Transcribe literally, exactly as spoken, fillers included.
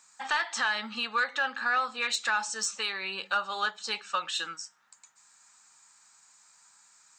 At that time, he worked on Karl Weierstrass's theory of elliptic functions.